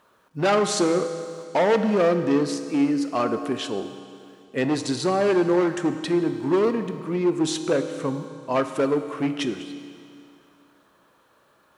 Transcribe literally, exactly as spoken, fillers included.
Now, sir, all beyond this is artificial and is desired in order to obtain a greater degree of respect from our fellow creatures.